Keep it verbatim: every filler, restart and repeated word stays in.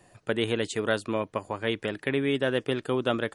په دې هیله چې ورځ مو په خوښۍ پیل کړې وي. دا د پیل کوو د امریکا